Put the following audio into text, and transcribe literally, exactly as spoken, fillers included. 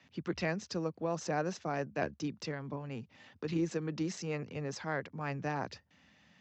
He pretends to look well satisfied, that deep Teremboni, but he's a Medician in his heart, mind that.